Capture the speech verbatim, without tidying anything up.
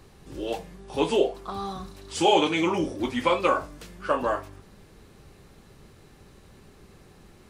我合作啊，所有的那个路虎 Defender 上面